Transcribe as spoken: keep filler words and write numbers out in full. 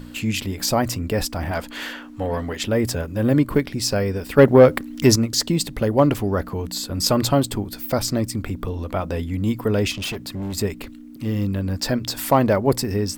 hugely exciting guest I have, more on which later, then let me quickly say that Threadwork is an excuse to play wonderful records and sometimes talk to fascinating people about their unique relationship to music in an attempt to find out what it is